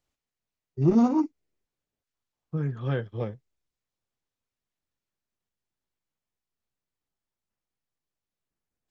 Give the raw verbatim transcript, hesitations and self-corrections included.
うん、はいはいはい。